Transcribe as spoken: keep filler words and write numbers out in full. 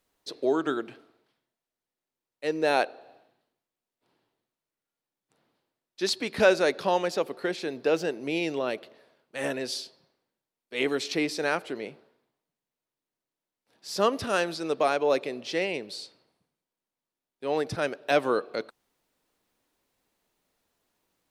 It's ordered. And that just because I call myself a Christian doesn't mean like, man, his favor's chasing after me. Sometimes in the Bible, like in James, the only time ever a